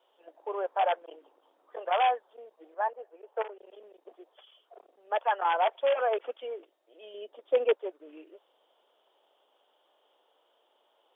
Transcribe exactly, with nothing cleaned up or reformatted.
mukuru weparamende kuti ngavazvidzi vandizivise muinini kuti matanho avatora ekuti tichengete